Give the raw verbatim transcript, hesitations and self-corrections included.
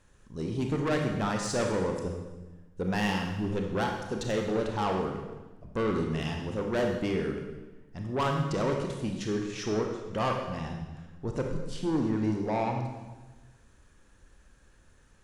He could recognize several of them. The man who had rapped the table at Howard, a burly man with a red beard, and one delicate-featured, short, dark man with a peculiarly long